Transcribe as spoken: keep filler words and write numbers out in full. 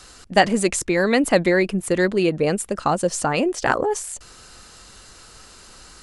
That his experiments have very considerably advanced the cause of science, doubtless?